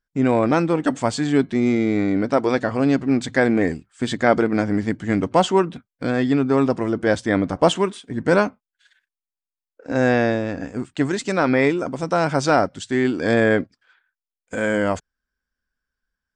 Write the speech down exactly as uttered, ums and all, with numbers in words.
είναι ο Νάντορ και αποφασίζει ότι μετά από δέκα χρόνια πρέπει να τσεκάρει mail. Φυσικά πρέπει να θυμηθεί ποιο είναι το password. Ε, γίνονται όλα τα προβλεπέα αστεία με τα passwords εκεί πέρα. Ε, και βρίσκει ένα mail από αυτά τα χαζά του στυλ. Ε, ε,